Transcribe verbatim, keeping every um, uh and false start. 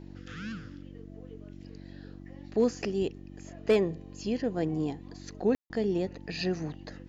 после стентирования сколько лет живут